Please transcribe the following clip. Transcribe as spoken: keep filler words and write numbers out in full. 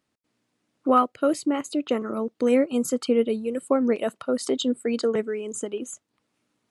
While Postmaster General, Blair instituted a uniform rate of postage and free delivery in cities.